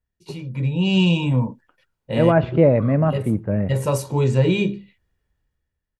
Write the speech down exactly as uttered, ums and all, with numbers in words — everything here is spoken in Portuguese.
tigrinho, Eu acho que é, mesma es- fita, é. essas coisas aí.